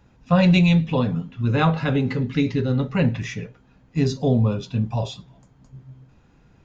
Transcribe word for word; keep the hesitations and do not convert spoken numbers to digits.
Finding employment without having completed an apprenticeship is almost impossible.